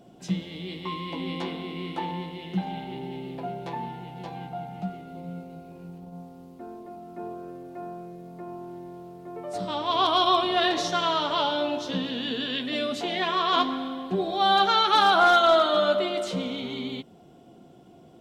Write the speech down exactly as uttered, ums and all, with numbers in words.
草原上只留下我的情。